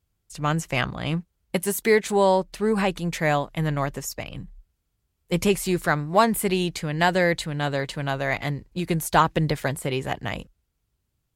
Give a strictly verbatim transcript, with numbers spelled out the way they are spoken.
Esteban's family. It's a spiritual through hiking trail in the north of Spain. It takes you from one city to another, to another, to another, and you can stop in different cities at night.